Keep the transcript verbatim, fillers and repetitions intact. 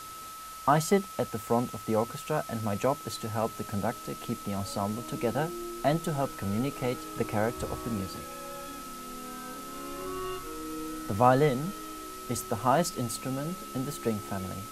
I sit at the front of the orchestra, and my job is to help the conductor keep the ensemble together and to help communicate the character of the music. The violin is the highest instrument in the string family.